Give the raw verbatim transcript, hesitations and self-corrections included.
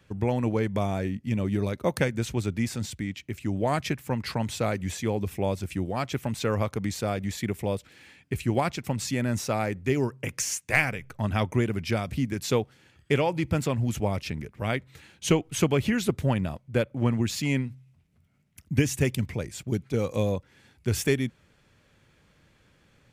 blown away by, you know, you're like, okay, this was a decent speech. If you watch it from Trump's side, you see all the flaws. If you watch it from Sarah Huckabee's side, you see the flaws. If you watch it from C N N's side, they were ecstatic on how great of a job he did. So it all depends on who's watching it, right? So, so, but here's the point now, that when we're seeing this taking place with uh, uh, the state